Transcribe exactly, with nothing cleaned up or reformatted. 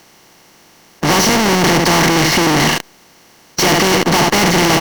basen un retorn efímer, ja que va perdre la